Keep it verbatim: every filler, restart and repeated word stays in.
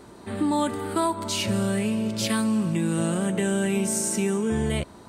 một góc trời trăng nửa đời siêu lệ.